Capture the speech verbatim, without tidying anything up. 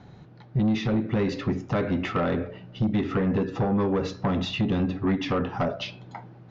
Initially placed with Taghi tribe, he befriended former West Point student Richard Hatch.